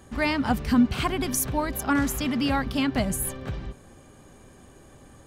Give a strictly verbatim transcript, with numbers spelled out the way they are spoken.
of competitive sports on our state-of-the-art campus.